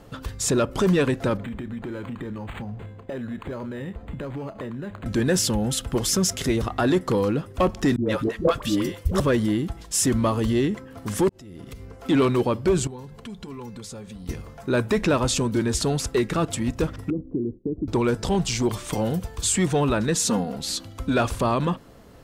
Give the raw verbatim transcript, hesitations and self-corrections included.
C'est la première étape du début de la vie d'un enfant. Elle lui permet d'avoir un acte de naissance pour s'inscrire à l'école, obtenir des papiers, travailler, se marier, voter. Il en aura besoin tout au long de sa vie. La déclaration de naissance est gratuite lorsqu'elle est faite dans les trente jours francs suivant la naissance. La femme